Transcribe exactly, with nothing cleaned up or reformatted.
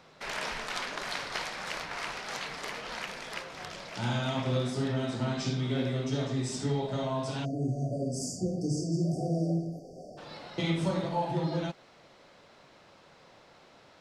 And after those three rounds of action, we go to your judges' scorecards, and we have a split decision in favour of your winner.